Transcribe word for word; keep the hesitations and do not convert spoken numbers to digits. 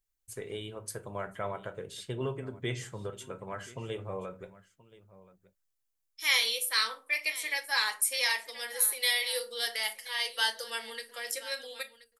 যে এই হচ্ছে তোমার ড্রামাটাতে, সেগুলো কিন্তু বেশ সুন্দর ছিল, তোমার শুনলেই ভালো লাগবে। হ্যাঁ, এই সাউন্ড ট্র্যাকের সেটা তো আছে, আর তোমার যে সিনারিও গুলো দেখায় বা তোমার মনে করো যেভাবে